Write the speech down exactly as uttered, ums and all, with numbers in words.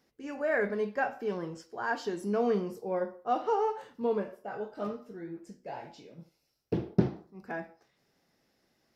Be aware of any gut feelings, flashes, knowings, or aha moments that will come through to guide you. Okay.